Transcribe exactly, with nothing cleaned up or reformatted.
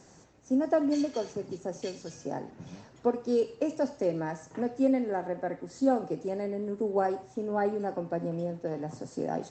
sino también de concientización social, porque estos temas no tienen la repercusión que tienen en Uruguay si no hay un acompañamiento de la sociedad.